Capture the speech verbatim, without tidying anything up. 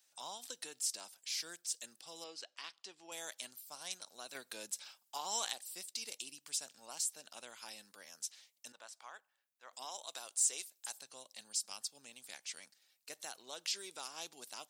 All the good stuff, shirts and polos, activewear, and fine leather goods, all at fifty to eighty percent less than other high-end brands. And the best part? They're all about safe, ethical, and responsible manufacturing. Get that luxury vibe without